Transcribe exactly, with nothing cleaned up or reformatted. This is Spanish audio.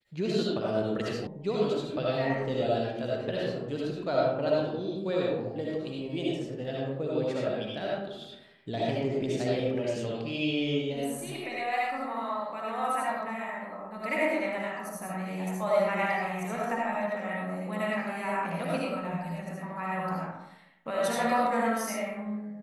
Yo estoy pagando el precio. Yo no estoy pagándote a la mitad de precio. Yo estoy comprando un juego completo y me vienes a entregar un juego hecho a la mitad. Pues la gente empieza ahí a ponerse loquilla. Sí, pero es como cuando vos vas a comprar algo, no querés que te vendan las cosas a medias o de mala calidad. Si vos estás pagando por algo de buena calidad, es lógico que la gente se ponga loca. Porque yo me compro, no sé, un